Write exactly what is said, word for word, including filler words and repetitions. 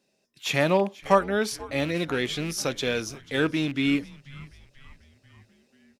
channel partners and integrations such as Airbnb,